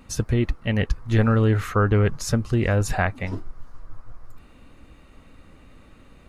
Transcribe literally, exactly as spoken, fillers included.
participate in it generally refer to it simply as hacking.